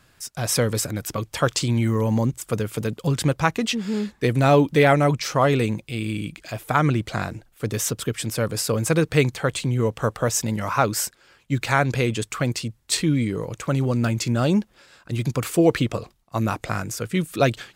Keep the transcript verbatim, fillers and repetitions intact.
uh, service, and it's about thirteen euro a month for the for the ultimate package. Mm-hmm. They've now they are now trialing a, a family plan for this subscription service. So instead of paying thirteen euro per person in your house, you can pay just twenty-two euro, twenty-one ninety-nine, and you can put four people on that plan. So if you've like